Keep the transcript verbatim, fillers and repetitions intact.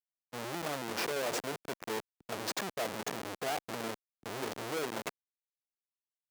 And we wanted to show us a picture of his tooth out between his back and he was really